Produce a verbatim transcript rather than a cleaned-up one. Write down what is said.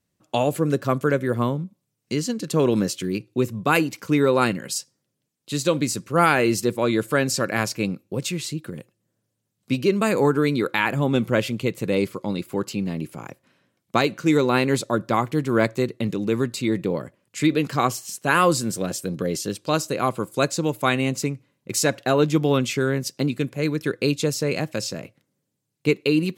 all from the comfort of your home, isn't a total mystery with Byte clear aligners. Just don't be surprised if all your friends start asking, what's your secret? Begin by ordering your at-home impression kit today for only fourteen ninety-five dollars. Byte clear aligners are doctor-directed and delivered to your door. Treatment costs thousands less than braces, plus they offer flexible financing, accept eligible insurance, and you can pay with your H S A F S A. Get eighty